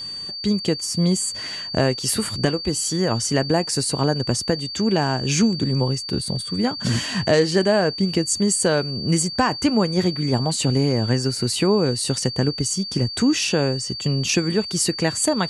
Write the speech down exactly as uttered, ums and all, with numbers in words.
Pinkett Smith euh, qui souffre d'alopécie. Alors si la blague ce soir-là ne passe pas du tout, la joue de l'humoriste s'en souvient. Mmh. Euh, Jada Pinkett Smith euh, n'hésite pas à témoigner régulièrement sur les réseaux sociaux euh, sur cette alopécie qui la touche. Euh, c'est une chevelure qui se clairsème, hein,